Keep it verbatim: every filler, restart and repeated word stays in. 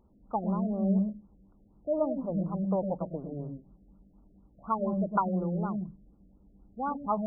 ก่อนหน้านี้ก็ยังเห็นทำตัวปกติอยู่ใครจะไปรู้ล่ะว่าเขา